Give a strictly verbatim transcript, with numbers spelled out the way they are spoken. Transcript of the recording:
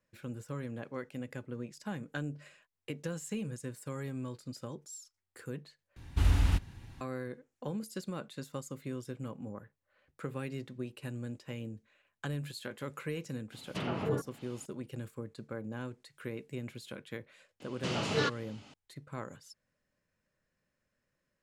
from the Thorium Network in a couple of weeks' time. And it does seem as if thorium molten salts could power almost as much as fossil fuels, if not more, provided we can maintain an infrastructure or create an infrastructure with fossil fuels that we can afford to burn now to create the infrastructure that would allow thorium to power us.